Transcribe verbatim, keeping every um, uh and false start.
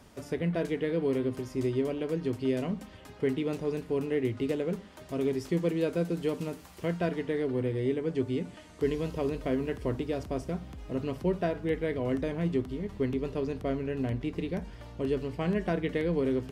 Second target रहेगा वो रहेगा फिर सीधे ये वाला लेवल जो कि around twenty one thousand four hundred eighty का लेवल। और अगर इसके ऊपर भी जाता है तो जो अपना थर्ड टारगेट रहेगा वो रहेगा ये लेवल जो कि है twenty one thousand five hundred forty के आसपास का। और अपना फोर्थ टारगेट रहेगा ऑल टाइम हाई जो कि है twenty one thousand five hundred ninety three का। और जो अपना फाइनल टारगेट रहेगा वो रहेगा